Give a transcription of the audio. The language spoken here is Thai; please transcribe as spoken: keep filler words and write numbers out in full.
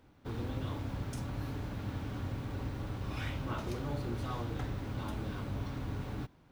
หมาตัวมันโรคซึมเศร้าเลย